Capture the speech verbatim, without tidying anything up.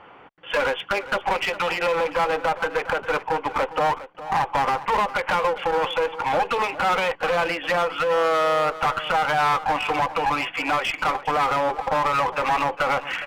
Se respectă procedurile legale date de către producător, aparatura pe care o folosesc, modul în care realizează taxarea consumatorului final și calcularea orelor de manoperă